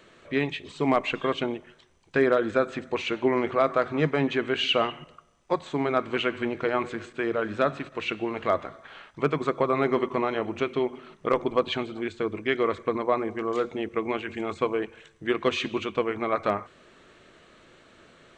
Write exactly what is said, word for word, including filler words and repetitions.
pięć suma przekroczeń tej realizacji w poszczególnych latach nie będzie wyższa od sumy nadwyżek wynikających z tej realizacji w poszczególnych latach. Według zakładanego wykonania budżetu roku dwa tysiące dwudziestego drugiego oraz planowanych w wieloletniej prognozie finansowej wielkości budżetowych na lata